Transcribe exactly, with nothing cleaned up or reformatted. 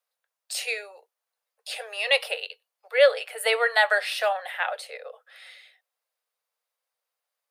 to communicate, really, because they were never shown how to.